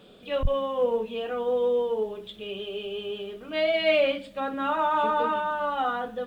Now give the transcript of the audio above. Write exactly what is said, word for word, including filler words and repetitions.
Дів'ї ручки близько над